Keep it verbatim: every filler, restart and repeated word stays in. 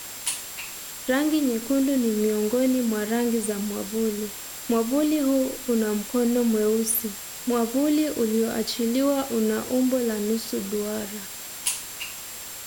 Rangi nyekundu ni miongoni mwa rangi za mwavuli. Mwavuli huu una mkono mweusi. Mwavuli ulioachiliwa una umbo la nusu duara.